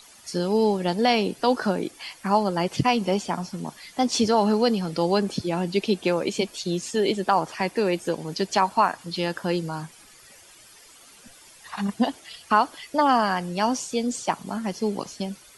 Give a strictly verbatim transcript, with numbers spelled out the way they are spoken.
植物、人类都可以，然后我来猜你在想什么，但其中我会问你很多问题，然后你就可以给我一些提示，一直到我猜对为止，我们就交换，你觉得可以吗？好，那你要先想吗？还是我先？